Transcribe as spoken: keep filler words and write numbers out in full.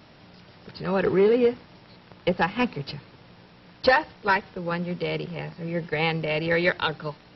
But you know what it really is? It's a handkerchief. Just like the one your daddy has, or your granddaddy, or your uncle.